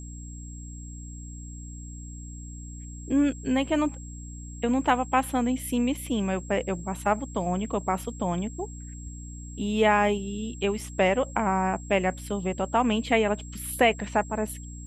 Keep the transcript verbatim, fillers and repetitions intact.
Hum, nem que eu não, eu não tava passando em cima e cima. Eu, pe- eu passava o tônico, eu passo o tônico, e aí eu espero a pele absorver totalmente, aí ela, tipo, seca, sabe? Parece